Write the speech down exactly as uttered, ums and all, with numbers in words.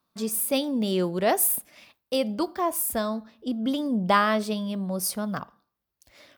sem neuras, educação e blindagem emocional.